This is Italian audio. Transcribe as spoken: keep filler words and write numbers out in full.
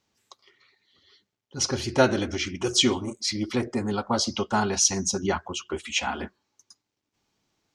La scarsità delle precipitazioni si riflette nella quasi totale assenza di acqua superficiale.